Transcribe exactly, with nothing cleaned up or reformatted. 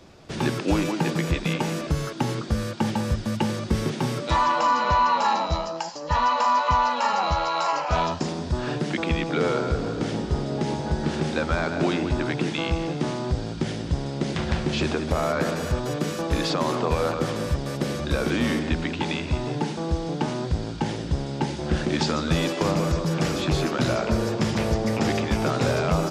Le point est beginning. Bikini bleu. La mer grouille de bikini. Chez te paille, il centre la vue des bikinis. Ils sont libres, je suis malade. Bikini dans l'air,